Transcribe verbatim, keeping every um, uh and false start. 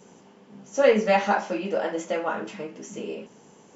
so it's very hard for you to understand what I'm trying to say